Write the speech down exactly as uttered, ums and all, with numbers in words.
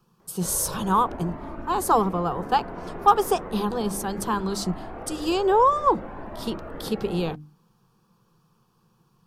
to sun up, and let's all have a little think. What was the earliest suntan lotion? Do you know? Keep keep it here.